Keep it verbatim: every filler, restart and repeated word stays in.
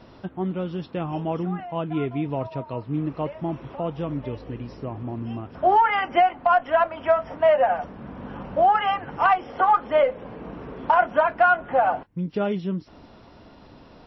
Անհրաժեշտ է համարում Ալիևի վարչակազմի նկատմամբ պատժամիջոցների սահմանումը։ Ուր է ձեր պատժամիջոցները, ուր են այսօր ձեր արձագանքը։ Մինչ այժմ